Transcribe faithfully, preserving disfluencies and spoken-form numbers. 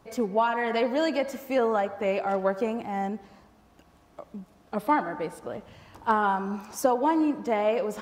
to water. They really get to feel like they are working and a farmer, basically. Um, so one day, it was